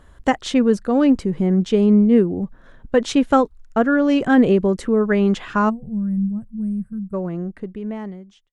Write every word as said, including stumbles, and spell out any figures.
That she was going to him, Jane knew, but she felt utterly unable to arrange how or in what way her going could be managed.